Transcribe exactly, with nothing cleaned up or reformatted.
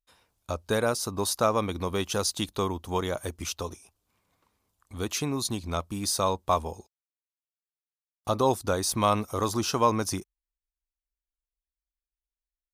A teraz sa dostávame k novej časti, ktorú tvoria epištoly. Väčšinu z nich napísal Pavol. Adolf Deissmann rozlišoval medzi